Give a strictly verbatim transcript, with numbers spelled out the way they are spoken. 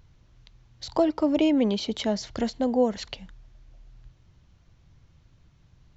сколько времени сейчас в красногорске